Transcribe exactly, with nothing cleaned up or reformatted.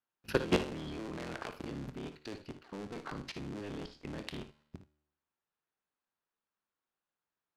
verlieren die Ionen auf ihrem Weg durch die Probe kontinuierlich Energie.